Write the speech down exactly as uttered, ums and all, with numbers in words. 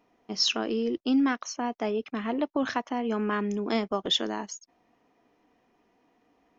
اسرائیل این مقصد در یک محل پرخطر یا ممنوعه واقع شده است.